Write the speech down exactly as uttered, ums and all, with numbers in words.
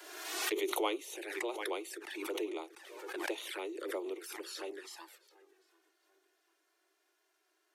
Fe fydd gwaith yr adeiladwaith y prif adeilad yn dechrau o fewn yr wythnosau nesaf.